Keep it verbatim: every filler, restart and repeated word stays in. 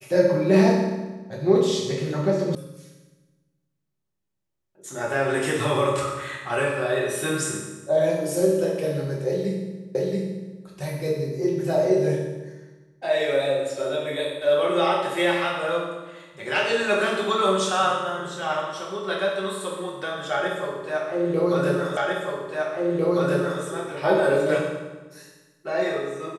كلتها كلها ما تموتش، لكن لو كلت نص. سمعتها قبل كده برضه. عارفها، ايه السمسم. آه، بس انت كان لما تقول لي قال لي كنت هتجنن، ايه البتاع ايه ده؟ ايوه ايوه، سمعتها بجد. انا برضه قعدت فيها حبه يابا. يا جدعان ايه اللي لو كلت كله مش هعرف، مش هعرف مش هموت، لو كلت نص اموت، ده مش عارفها وبتاع. او اللي هو وبعدين انت انا مش عارفها وبتاع. او اللي هو انت وبعدين انا سمعت الحلقه بتحور ولا عرفتها. ايه؟ لا ايوه بالظبط.